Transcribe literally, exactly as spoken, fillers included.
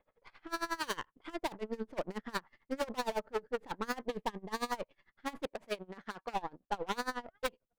ถ้าถ้าจ่ายเป็นเงินสดเนี่ยค่ะนโยบายเราคือคือสามารถรีฟันได้ ห้าสิบเปอร์เซ็นต์ นะคะก่อนแต่ว่าอีก